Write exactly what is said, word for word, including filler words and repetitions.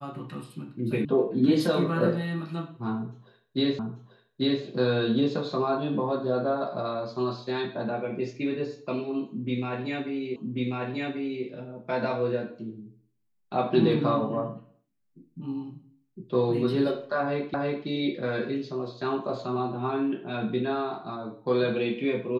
बात होता है उसमें, तो सही। तो तो ये इसके सब बारे में मतलब। हाँ, ये हाँ, ये अ, ये सब समाज में बहुत ज्यादा अ, समस्याएं पैदा करती है। इसकी वजह से तमाम बीमारियां भी बीमारियां भी अ, पैदा हो जाती हैं, आपने हम्म देखा हम्म होगा। हम्म हम्म, तो वही मुझे चीज। लगता है कि है कि अ, इन समस्याओं का समाधान अ, बिना कोलैबोरेटिव